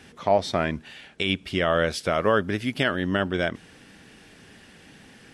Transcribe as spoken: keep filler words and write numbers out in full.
call sign A P R S dot org. But if you can't remember that,